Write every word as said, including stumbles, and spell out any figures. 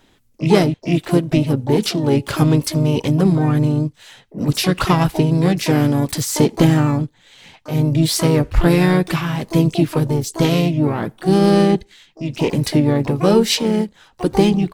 Yeah, you could be habitually coming to me in the morning with your coffee and your journal to sit down and you say a prayer. God, thank you for this day. You are good. You get into your devotion, but then you